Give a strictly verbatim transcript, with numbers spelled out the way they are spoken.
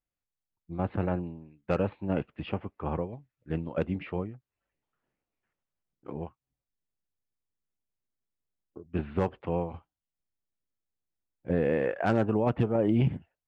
مثلا درسنا اكتشاف الكهرباء لانه قديم شويه. هو بالظبط اه. آه، انا دلوقتي بقى ايه،